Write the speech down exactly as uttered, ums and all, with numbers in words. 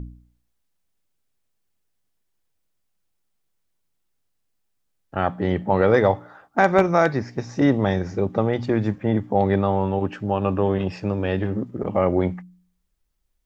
Ah, ping-pong é legal. Ah, é verdade, esqueci, mas eu também tive de ping-pong no, no último ano do ensino médio. Eu,